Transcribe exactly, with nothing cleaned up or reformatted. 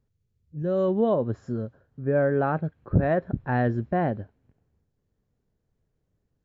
The wolves were not quite as bad.